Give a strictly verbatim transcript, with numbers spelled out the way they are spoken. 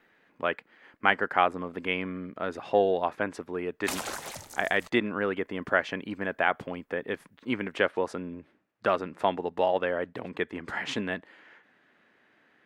like microcosm of the game as a whole offensively, it didn't. I, I didn't really get the impression, even at that point, that if even if Jeff Wilson doesn't fumble the ball there, I don't get the impression that